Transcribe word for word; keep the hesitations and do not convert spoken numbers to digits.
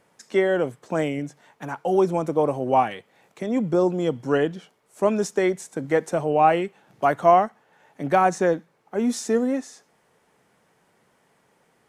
Scared of planes, and I always want to go to Hawaii. Can you build me a bridge from the States to get to Hawaii by car? And God said, are you serious?